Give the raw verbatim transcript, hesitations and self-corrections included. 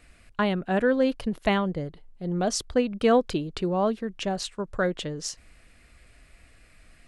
I am utterly confounded, and must plead guilty to all your just reproaches.